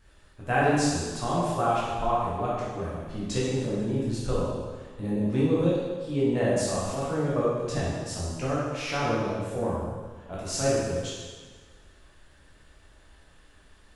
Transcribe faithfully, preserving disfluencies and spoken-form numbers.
At that instant, Tom flashed a pocket electric lamp he had taken from beneath his pillow, and in the gleam of it, he and Ned saw fluttering about the tent some dark, shadow-like form, at the sight of which